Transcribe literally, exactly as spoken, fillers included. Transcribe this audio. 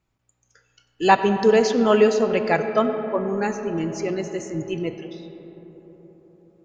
La pintura es un óleo sobre cartón con unas dimensiones de centímetros.